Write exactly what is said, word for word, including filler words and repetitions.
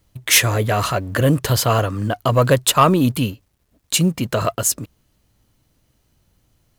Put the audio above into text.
कक्षायाः ग्रन्थसारं न अवगच्छामि इति चिन्तितः अस्मि।